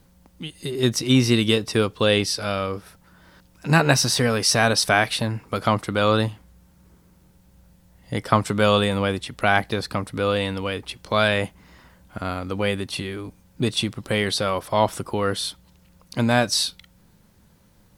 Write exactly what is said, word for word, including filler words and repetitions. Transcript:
it's easy to get to a place of not necessarily satisfaction, but comfortability. A comfortability in the way that you practice, comfortability in the way that you play, uh, the way that you that you prepare yourself off the course, and that's